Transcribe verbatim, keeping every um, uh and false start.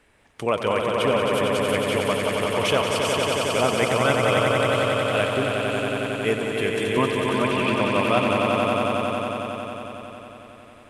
Pour la permaculture, tu fais une facture pas trop chère, voilà, mais quand même euh, à la coupe. Et donc, euh, t'es loin de quelqu'un qui vit dans un van.